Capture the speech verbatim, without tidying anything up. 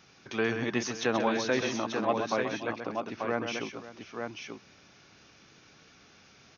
It is a generalization of the modified neglect of the differential. differential.